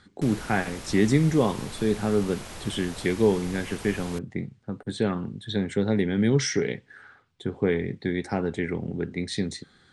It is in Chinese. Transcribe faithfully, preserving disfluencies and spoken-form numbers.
固态结晶状，所以它的稳就是结构应该是非常稳定。它不像就像你说，它里面没有水，就会对于它的这种稳定性起